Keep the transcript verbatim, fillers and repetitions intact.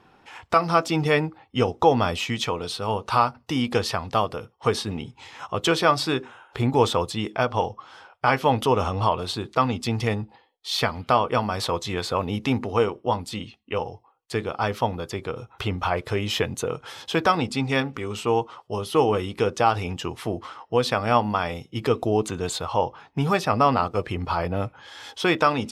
当他今天有购买需求的时候，他第一个想到的会是你、哦、就像是苹果手机 Apple iPhone 做得很好的是，当你今天想到要买手机的时候，你一定不会忘记有这个 iPhone 的这个品牌可以选择。所以当你今天比如说我作为一个家庭主妇，我想要买一个锅子的时候，你会想到哪个品牌呢？所以当你